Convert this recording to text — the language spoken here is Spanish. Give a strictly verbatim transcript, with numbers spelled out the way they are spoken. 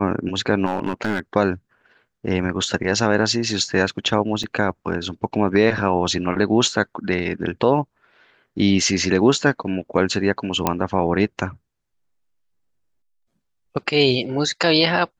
eh, música no, no tan actual. Eh, me gustaría saber así si usted ha escuchado música pues un poco más vieja o si no le gusta de- del todo y si, si le gusta, como cuál sería como su banda favorita. Ok, música vieja,